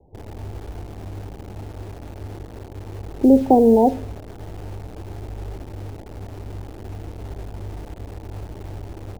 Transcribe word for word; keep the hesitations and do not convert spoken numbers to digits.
Click on next.